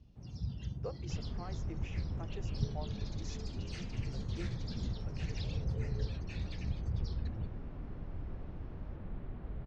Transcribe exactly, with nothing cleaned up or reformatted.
Don't be surprised if she touches upon this theme again and again.